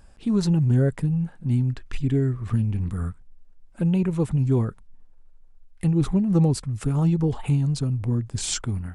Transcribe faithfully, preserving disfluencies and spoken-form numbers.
He was an American named Peter Vredenburgh, a native of New York, and was one of the most valuable hands on board the schooner.